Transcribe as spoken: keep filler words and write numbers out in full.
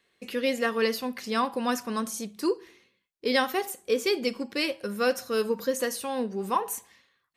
sécurise la relation client, comment est-ce qu'on anticipe tout. Et bien en fait, essayez de découper votre, vos prestations ou vos ventes